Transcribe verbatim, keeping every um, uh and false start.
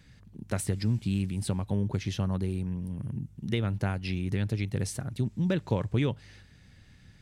tasti aggiuntivi, insomma comunque ci sono dei, dei vantaggi dei vantaggi interessanti. Un, un bel corpo. Io